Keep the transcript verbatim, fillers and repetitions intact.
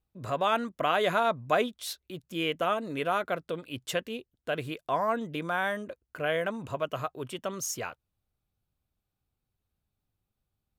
भवान् प्रायः बैच्स् इत्येतान् निराकर्तुम् इच्छति तर्हि आन् डिमाण्ड् क्रयणं भवतः उचितं स्यात्